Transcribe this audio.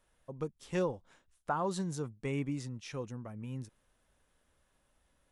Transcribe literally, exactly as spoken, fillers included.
but kill thousands of babies and children by means